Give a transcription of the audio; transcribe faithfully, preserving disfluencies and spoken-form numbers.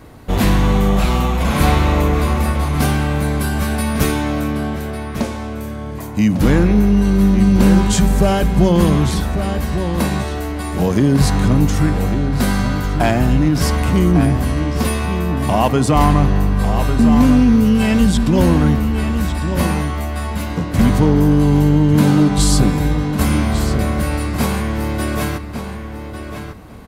He went to fight wars for his country and his king, of his honor and his glory. The people would sing.